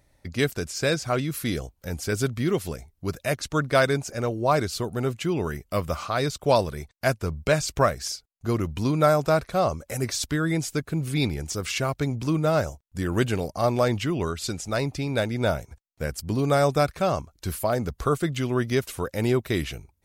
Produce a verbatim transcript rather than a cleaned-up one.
A gift that says how you feel and says it beautifully, with expert guidance and a wide assortment of jewelry of the highest quality at the best price. Go to Blue Nile dot com and experience the convenience of shopping Blue Nile, the original online jeweler since nineteen ninety-nine. That's Blue Nile dot com to find the perfect jewelry gift for any occasion.